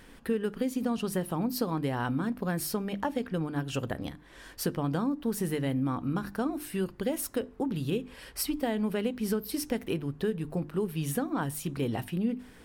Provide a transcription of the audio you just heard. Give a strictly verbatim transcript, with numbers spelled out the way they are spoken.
que le président Joseph Aoun se rendait à Amman pour un sommet avec le monarque jordanien. Cependant, tous ces événements marquants furent presque oubliés suite à un nouvel épisode suspect et douteux du complot visant à cibler la F I N U